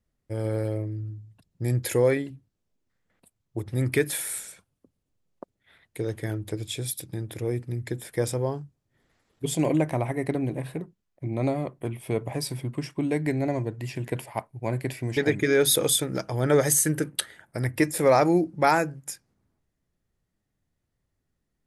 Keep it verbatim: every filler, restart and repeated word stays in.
أم، اتنين تراي واتنين كتف. كده كام؟ تلاتة تشيست، اتنين تراي، اتنين كتف، كده سبعة. بص انا اقول لك على حاجه كده من الاخر، ان انا الف... بحس في البوش بول ليج ان انا ما بديش الكتف حقه، وانا كتفي مش كده حلو. كده يس اصلا، لا هو انا بحس انت، انا الكتف بلعبه بعد